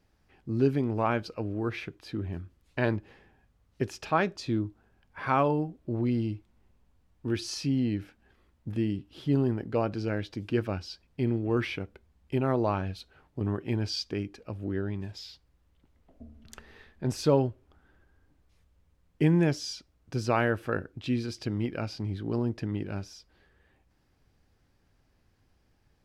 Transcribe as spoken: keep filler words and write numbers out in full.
living lives of worship to him. And it's tied to how we receive the healing that God desires to give us in worship in our lives when we're in a state of weariness. And so in this desire for Jesus to meet us, and he's willing to meet us,